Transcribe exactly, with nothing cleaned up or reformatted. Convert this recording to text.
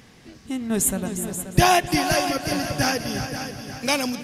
Daddy, like my daddy.